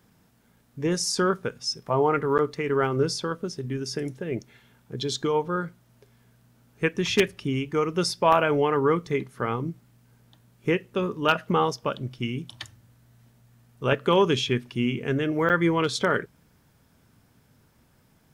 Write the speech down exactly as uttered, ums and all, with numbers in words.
This surface, if I wanted to rotate around this surface, I'd do the same thing. I just go over, hit the shift key, go to the spot I want to rotate from, hit the left mouse button key, let go of the shift key, and then wherever you want to start.